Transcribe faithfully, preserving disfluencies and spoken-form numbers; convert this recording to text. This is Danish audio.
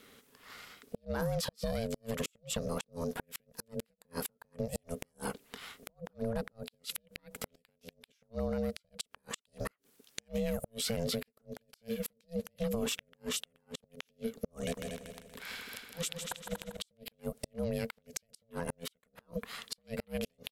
Jeg er meget interesseret i at vide, hvad du synes om vores morgenbriefing, og hvad vi kan gøre for at gøre den endnu bedre. Brug et par minutter på at give os feedback, der ligger i link i shownoterne til et spørgeskema. Den her udsendelse kan kun blive til, fordi en del af vores lyttere støtter os med et lille månedbillede. Husk, så vi kan lave endnu mere kvalitetsindhold om København, så ligger der et link